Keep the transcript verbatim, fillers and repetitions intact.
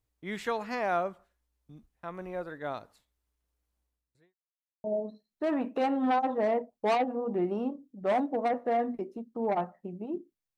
You shall have how many other gods? Ce week-end, moi, j'ai trois jours de libre, donc on pourrait faire un petit tour à Kribi.